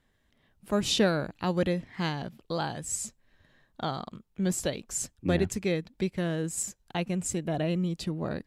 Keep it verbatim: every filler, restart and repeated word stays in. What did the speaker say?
for sure I would have less um, mistakes. But yeah. it's good because I can see that I need to work